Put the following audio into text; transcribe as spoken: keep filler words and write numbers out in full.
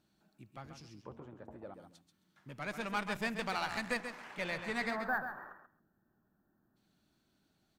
y paguen sus impuestos en Castilla-La Mancha. Me parece lo más decente para la gente que les tiene que votar.